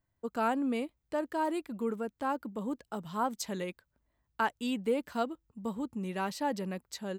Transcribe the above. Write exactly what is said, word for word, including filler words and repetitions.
दोकानमे तरकारीक गुणवत्ताक बहुत अभाव छलैक आ ई देखब बहुत निराशाजनक छल।